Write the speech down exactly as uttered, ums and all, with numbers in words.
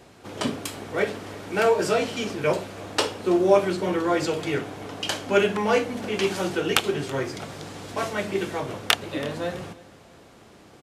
Right? Now, as I heat it up, the water is going to rise up here. But it mightn't be because the liquid is rising. What might be the problem? The air is rising.